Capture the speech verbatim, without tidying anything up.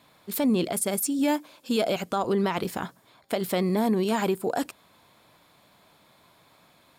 الفن الأساسية هي إعطاء المعرفة، فالفنان يعرف أكثر